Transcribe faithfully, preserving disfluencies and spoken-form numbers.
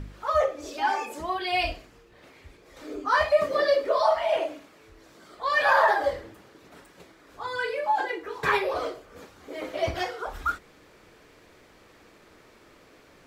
Oh, jeez. Stop rolling. I didn't want to go in. Oh, yeah. Oh, you want to go in.